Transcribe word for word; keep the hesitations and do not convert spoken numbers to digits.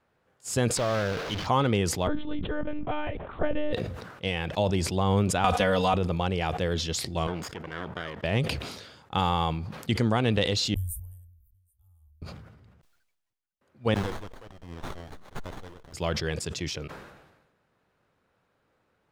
since our economy is largely driven by credit and all these loans out there, a lot of the money out there is just loans given out by a bank. Um, you can run into issues when these larger institutions.